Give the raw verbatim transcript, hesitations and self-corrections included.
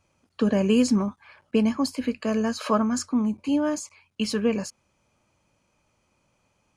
Naturalismo viene a justificar las formas cognitivas y su relación